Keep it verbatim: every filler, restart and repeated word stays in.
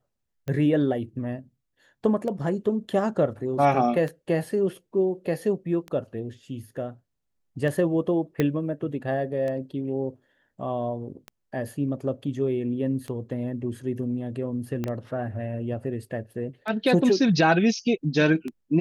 Real life में। तो मतलब भाई तुम क्या करते हो हाँ उसका, हाँ। कै, कैसे उसको कैसे उपयोग करते हो उस चीज का? जैसे वो तो फिल्म में तो दिखाया गया है कि वो आ, ऐसी मतलब कि जो एलियंस होते हैं दूसरी दुनिया के उनसे लड़ता है या फिर इस टाइप से। अब क्या तुम सोचो। सिर्फ जारविस के जर